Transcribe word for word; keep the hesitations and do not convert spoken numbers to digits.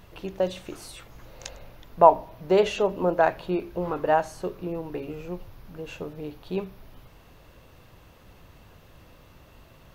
Aqui tá difícil. Bom, deixa eu mandar aqui um abraço e um beijo. Deixa eu ver aqui.